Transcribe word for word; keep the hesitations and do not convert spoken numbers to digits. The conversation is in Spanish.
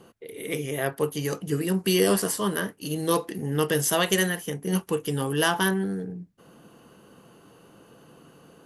Eh, porque yo, yo vi un video de esa zona y no, no pensaba que eran argentinos porque no hablaban.